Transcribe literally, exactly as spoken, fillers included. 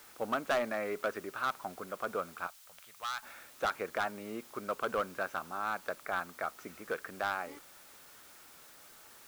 ผมมั่นใจในประสิทธิภาพของคุณนพดลครับผมคิดว่าจากเหตุการณ์นี้คุณนพดลจะสามารถจัดการกับสิ่งที่เกิดขึ้นได้